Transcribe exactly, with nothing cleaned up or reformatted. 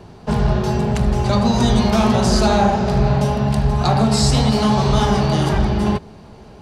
Couple women by my side, I got sinning on my mind now.